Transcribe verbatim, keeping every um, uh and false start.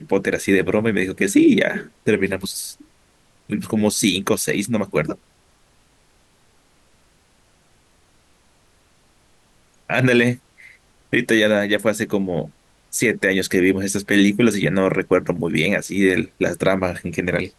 Potter así de broma y me dijo que sí, ya terminamos como cinco o seis, no me acuerdo. Ándale, ahorita ya, ya fue hace como siete años que vimos estas películas y ya no recuerdo muy bien así de las tramas en general.